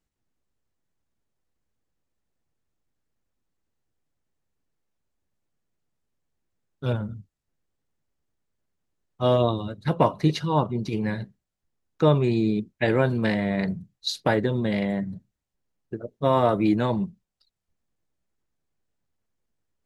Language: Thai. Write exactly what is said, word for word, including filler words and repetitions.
เออเออถ้าบอกที่ชอบจริงๆนะก็มีไอรอนแมนสไปเดอร์แมนแล้วก็วีนอม